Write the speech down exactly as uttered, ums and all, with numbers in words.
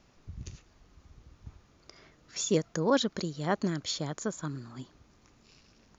все тоже приятно общаться со мной